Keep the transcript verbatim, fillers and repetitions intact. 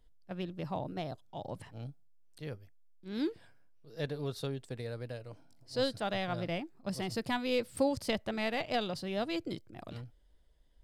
Vad vill vi ha mer av? Mm, det gör vi. Mm. Är det, och så utvärderar vi det då? Så och utvärderar så, vi det. Och sen så kan vi fortsätta med det eller så gör vi ett nytt mål. Mm.